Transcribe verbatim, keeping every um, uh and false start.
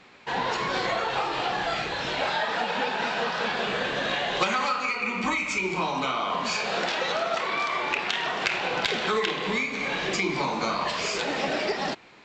But how about they get a breed team called Dogs? There we go, breed team called Dogs.